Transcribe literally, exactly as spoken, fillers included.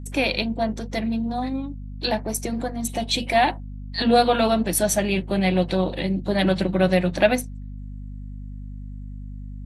Que en cuanto terminó la cuestión con esta chica, luego, luego empezó a salir con el otro, en- con el otro brother otra vez.